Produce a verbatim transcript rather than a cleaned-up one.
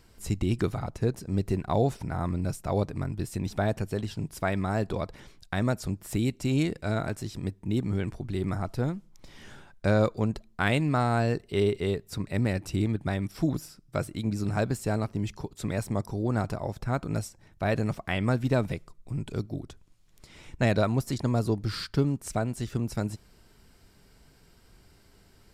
C D gewartet mit den Aufnahmen. Das dauert immer ein bisschen. Ich war ja tatsächlich schon zweimal dort. Einmal zum C T, äh, als ich mit Nebenhöhlenprobleme hatte. Äh, und einmal äh, äh, zum M R T mit meinem Fuß, was irgendwie so ein halbes Jahr, nachdem ich ko- zum ersten Mal Corona hatte, auftat. Und das war ja dann auf einmal wieder weg und äh, gut. Naja, da musste ich nochmal so bestimmt zwanzig, fünfundzwanzig